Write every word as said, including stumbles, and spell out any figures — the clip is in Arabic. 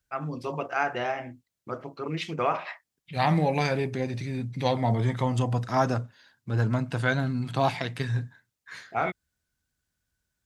يا عم ونظبط قعدة يعني، ما تفكرنيش متوحد. يا عم والله يا ريت بجد تيجي نقعد مع بعضين كده ونظبط قعدة، بدل ما انت فعلا متوحد كده. يا عم